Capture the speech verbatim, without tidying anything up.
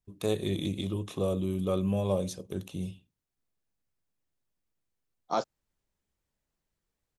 Et, et, et l'autre là, le, l'allemand là, il s'appelle qui? Ah,